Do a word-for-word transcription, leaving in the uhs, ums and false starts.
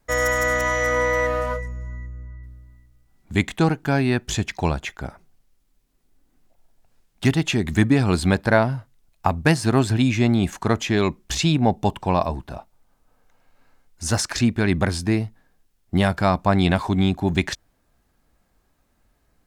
Viktorka je předškolačka. Dědeček vyběhl z metra a bez rozhlížení vkročil přímo pod kola auta. Zaskřípěly brzdy, nějaká paní na chodníku vykřikla.